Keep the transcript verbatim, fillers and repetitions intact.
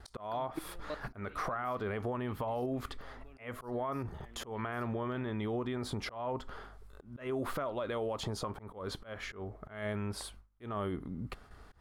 staff and the crowd and everyone involved, everyone, to a man and woman in the audience and child, they all felt like they were watching something quite special. And, you know,